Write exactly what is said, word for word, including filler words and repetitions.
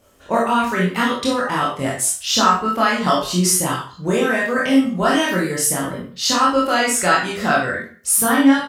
or offering outdoor outfits, Shopify helps you sell. Wherever and whatever you're selling, Shopify's got you covered. Sign up